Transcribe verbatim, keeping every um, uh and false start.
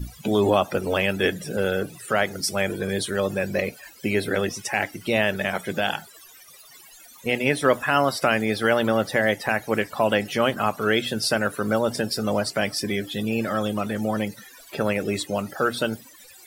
blew up and landed, uh, fragments landed in Israel, and then they the Israelis attacked again after that. In Israel-Palestine, the Israeli military attacked what it called a joint operations center for militants in the West Bank city of Jenin early Monday morning, killing at least one person.